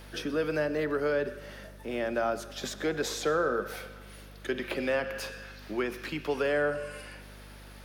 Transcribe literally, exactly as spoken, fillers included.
who live in that neighborhood, and uh, it's just good to serve, good to connect with people there.